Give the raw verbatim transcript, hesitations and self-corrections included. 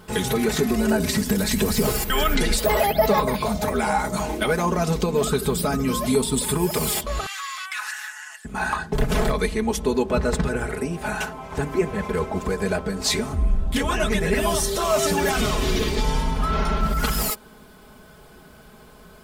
Estoy haciendo un análisis de la situación. Listo, todo controlado. Haber ahorrado todos estos años dio sus frutos. Calma, no dejemos todo patas para arriba. También me preocupé de la pensión. ¡Qué bueno que tenemos todo asegurado!